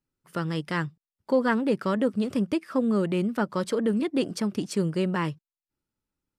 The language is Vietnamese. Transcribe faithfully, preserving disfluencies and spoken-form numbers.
và ngày càng cố gắng để có được những thành tích không ngờ đến và có chỗ đứng nhất định trong thị trường game bài.